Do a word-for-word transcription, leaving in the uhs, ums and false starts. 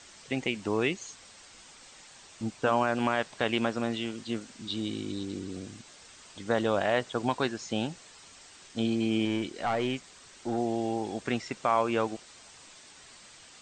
trinta e dois. Então é numa época ali mais ou menos de, de, de, de Velho Oeste, alguma coisa assim. E aí o, o principal e algo